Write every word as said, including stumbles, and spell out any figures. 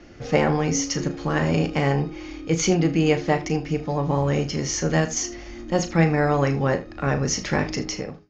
families to the play, and it seemed to be affecting people of all ages. So that's that's primarily what I was attracted to.